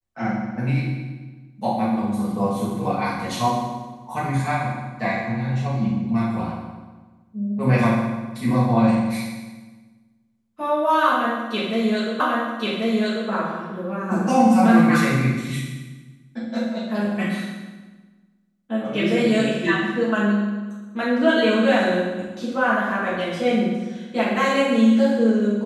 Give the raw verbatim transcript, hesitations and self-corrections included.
อ่าอันนี้บอกตามตรงส่วนตัวส่วนตัวอาจจะชอบค่อนข้างใจค่อนข้างชอบอีบุ๊กมากกว่าอืรู้ไหมครับมคิดว่าเพราะอะไรเพราะว่ามันเก็บได้เยอะหรือมันเก็บได้เยอะหรือเปล่าคะหรือว่าถูกต้องครับมันไม่มันหนักใช่เหตุที่มันมันมันเก็บได้ไม่ใช่เยอะอีกอเหตุที่ย่างคือมันมันรวดเร็วด้วยเออคิดว่านะคะแบบอย่างเช่นอยากได้เล่มนี้ก็คือ